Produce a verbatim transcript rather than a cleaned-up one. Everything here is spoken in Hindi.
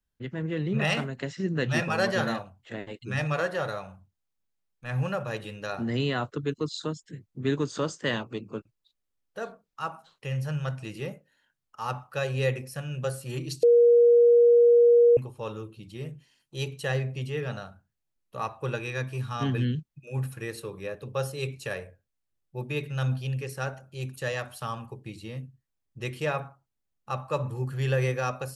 ये मैं मुझे नहीं मैं लगता, मैं कैसे जिंदा जी मैं मरा पाऊंगा जा रहा बिना हूँ। चाय के। मैं मरा जा रहा हूँ। मैं हूं ना भाई जिंदा। नहीं, आप तो बिल्कुल स्वस्थ है, बिल्कुल स्वस्थ है आप बिल्कुल। तब आप टेंशन मत लीजिए। आपका ये एडिक्शन बस ये इस को फॉलो कीजिए। एक चाय पीजिएगा ना, तो आपको लगेगा कि हाँ हम्म। बिल्कुल मूड फ्रेश हो गया है। तो बस एक चाय, वो भी एक नमकीन के साथ एक चाय आप शाम को पीजिए। देखिए आप, आपका भूख भी लगेगा, आपका